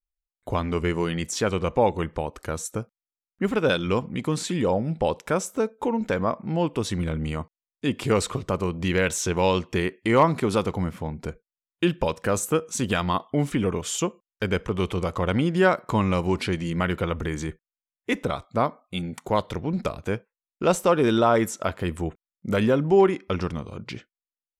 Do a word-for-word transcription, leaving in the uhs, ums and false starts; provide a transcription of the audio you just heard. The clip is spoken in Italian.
Quando avevo iniziato da poco il podcast, mio fratello mi consigliò un podcast con un tema molto simile al mio e che ho ascoltato diverse volte e ho anche usato come fonte. Il podcast si chiama Un filo rosso ed è prodotto da Cora Media con la voce di Mario Calabresi e tratta, in quattro puntate, la storia dell'AIDS acca i vu, dagli albori al giorno d'oggi.